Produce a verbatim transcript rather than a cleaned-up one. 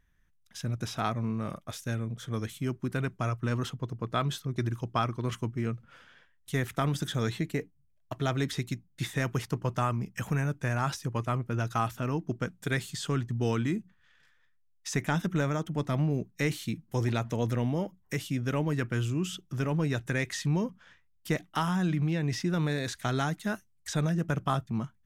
σε ένα τεσσάρων αστέρων ξενοδοχείο που ήταν παραπλεύρος από το ποτάμι στο κεντρικό πάρκο των Σκοπίων. Και φτάνουμε στο ξενοδοχείο και απλά βλέπεις εκεί τη θέα που έχει το ποτάμι. Έχουν ένα τεράστιο ποτάμι πεντακάθαρο που τρέχει σε όλη την πόλη. Σε κάθε πλευρά του ποταμού έχει ποδηλατόδρομο, έχει δρόμο για πεζούς, δρόμο για τρέξιμο και άλλη μία νησίδα με σκαλάκια ξανά για περπάτημα.